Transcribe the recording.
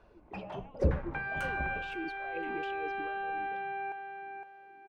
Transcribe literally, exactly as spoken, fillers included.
Yeah, that was pretty bad. She was crying when she was murdered.